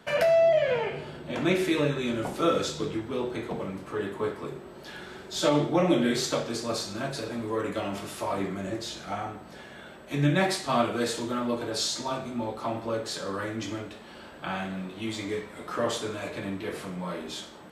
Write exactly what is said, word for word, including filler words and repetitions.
It may feel alien at first, but you will pick up on it pretty quickly. So what I'm going to do is stop this lesson there, because I think we've already gone on for five minutes. Um, in the next part of this, we're going to look at a slightly more complex arrangement and using it across the neck and in different ways.